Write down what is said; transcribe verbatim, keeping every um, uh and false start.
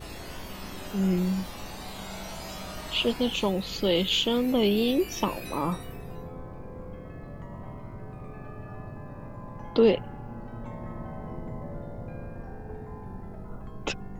嗯，是那种随身的音响吗？对。